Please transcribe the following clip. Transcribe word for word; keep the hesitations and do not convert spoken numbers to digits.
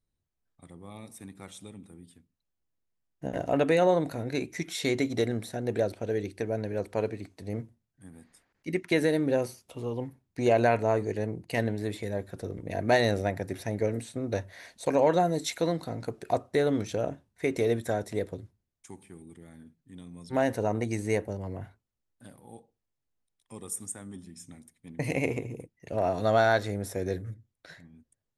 Araba seni karşılarım tabii ki. He, arabayı alalım kanka. iki üç şeyde gidelim. Sen de biraz para biriktir. Ben de biraz para biriktireyim. Evet. Gidip gezelim biraz tozalım. Bir yerler daha görelim. Kendimize bir şeyler katalım. Yani ben en azından katayım. Sen görmüşsün de. Sonra oradan da çıkalım kanka. Atlayalım uçağa. Fethiye'de bir tatil yapalım. Çok iyi olur yani. İnanılmaz güzel. Manita'dan da gizli yapalım ama. E, o orasını sen bileceksin artık benim değil. Ona ben her şeyimi söylerim. Evet.